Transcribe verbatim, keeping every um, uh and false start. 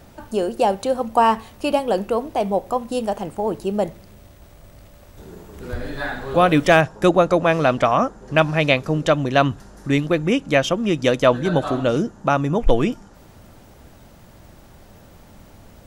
bắt giữ vào trưa hôm qua khi đang lẫn trốn tại một công viên ở thành phố Hồ Chí Minh. Qua điều tra, cơ quan công an làm rõ, năm hai nghìn không trăm mười lăm, Luyện quen biết và sống như vợ chồng với một phụ nữ ba mươi mốt tuổi.